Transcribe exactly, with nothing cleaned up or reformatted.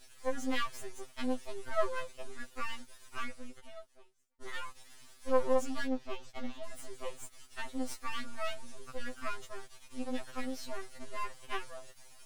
There was an absence of anything girl-like in her fine, ivory pale face now, though it was a young face and a handsome face, such as fine lines and clear contour even a connoisseur could not have handled.